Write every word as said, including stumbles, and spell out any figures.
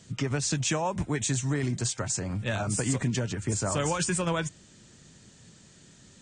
give us a job, which is really distressing. Yeah, um, but so, you can judge it for yourself. So watch this on the website.